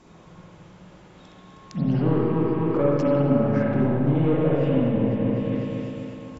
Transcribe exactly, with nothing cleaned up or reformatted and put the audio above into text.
Джой, как ты думаешь, ты умнее Афины?